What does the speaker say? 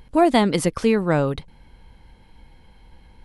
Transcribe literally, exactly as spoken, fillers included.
Before them is a clear road.